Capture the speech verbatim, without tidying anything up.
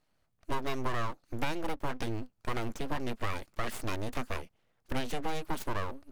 नभेम्बराव bank रिपर्टिं गोनांथिफोरनिफ्राय बासिनायनि थाखाय ब्रैजिबा एपिसोडआव